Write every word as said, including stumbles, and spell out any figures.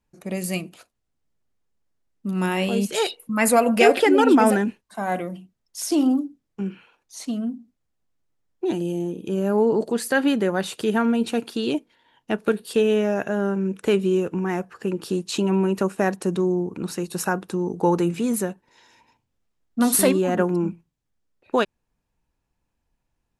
por exemplo. Pois é, Mas, mas o é o aluguel que é também às normal, vezes é né? caro. Sim, Hum. sim. É, é o, o custo da vida. Eu acho que realmente aqui é porque ahn, teve uma época em que tinha muita oferta do, não sei se tu sabe, do Golden Visa, Não sei que muito. eram